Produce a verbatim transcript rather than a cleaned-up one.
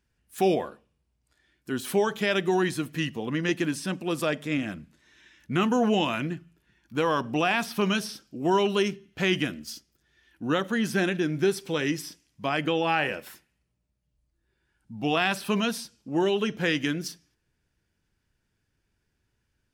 Four. There's four categories of people. Let me make it as simple as I can. Number one, there are blasphemous, worldly pagans, represented in this place by Goliath. Blasphemous, worldly pagans